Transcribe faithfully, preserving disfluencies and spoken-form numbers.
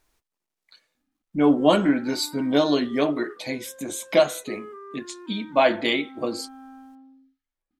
No wonder this vanilla yogurt tastes disgusting. Its eat-by date was